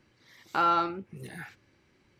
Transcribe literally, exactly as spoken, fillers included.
Um, yeah.